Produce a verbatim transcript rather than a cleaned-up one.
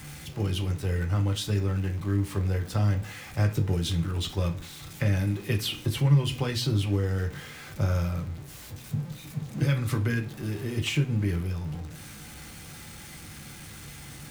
boys went there and how much they learned and grew from their time at the Boys and Girls Club. And it's it's one of those places where, uh, heaven forbid, it shouldn't be available.